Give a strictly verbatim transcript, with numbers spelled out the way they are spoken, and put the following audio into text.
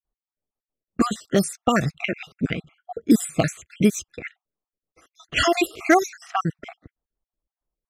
måste sparka mot mig och isas skriker. Kan ni krossa mig?